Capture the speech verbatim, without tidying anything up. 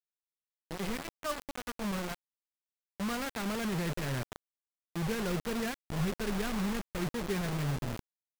तुम्हाला कामाला निघायचे आहे, उद्या लवकर या, नाहीतर या महिन्यात पैसे देणार नाही.